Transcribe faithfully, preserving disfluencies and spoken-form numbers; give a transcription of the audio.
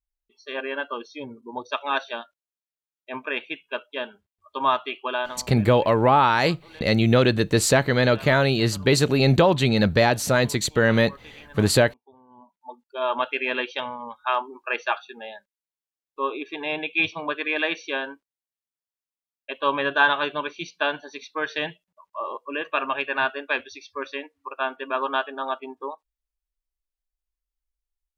sa area na to is yun, bumagsak nga siya. Siyempre, hit cut yan. Automatic, wala nang... Can go awry, and you noted that this Sacramento County is basically indulging in a bad science experiment for the Sac... Kung mag-materialize uh, yung harm price action na yan. So, if in any case mag-materialize yan, ito, may dadaanan kayo ng resistance sa six percent. Uh, ulit, para makita natin, five to six percent. Importante bago natin nangatin to.